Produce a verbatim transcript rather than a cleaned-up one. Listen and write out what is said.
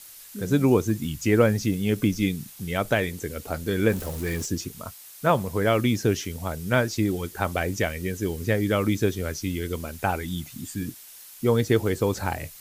可是如果是以阶段性，因为毕竟你要带领整个团队认同这件事情嘛。那我们回到绿色循环，那其实我坦白讲一件事，我们现在遇到绿色循环其实有一个蛮大的议题，是用一些回收材